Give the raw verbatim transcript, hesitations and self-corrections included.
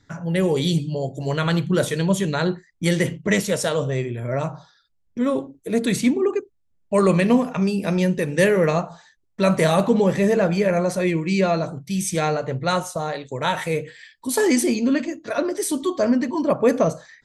un egoísmo, como una manipulación emocional y el desprecio hacia los débiles, ¿verdad? Pero el estoicismo, lo que, por lo menos a mí, a mi entender, ¿verdad? Planteaba como ejes de la vida, eran la sabiduría, la justicia, la templanza, el coraje, cosas de ese índole que realmente son totalmente contrapuestas.